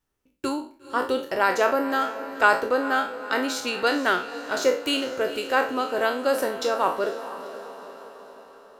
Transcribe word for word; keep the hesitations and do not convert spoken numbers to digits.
बिट्टू हातूंत राजाबन्ना, कातबन्ना आनी श्रीबन्ना अशे तीन प्रतीकात्मक रंग संच वापरतात.